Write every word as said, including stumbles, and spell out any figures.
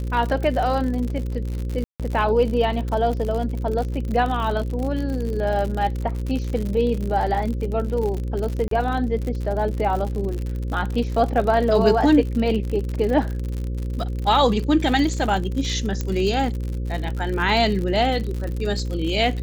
اعتقد اه ان انت بتبتدي تتعودي يعني خلاص، لو انت خلصتي الجامعة على طول آه، ما ارتحتيش في البيت بقى، لا انت برضو خلصتي الجامعة نزلتي اشتغلتي على طول، ما عدتيش فترة بقى اللي هو وبيكون وقتك ملكك كده. اه وبيكون كمان لسه ما عندكيش مسؤوليات. انا كان معايا الولاد وكان في مسؤوليات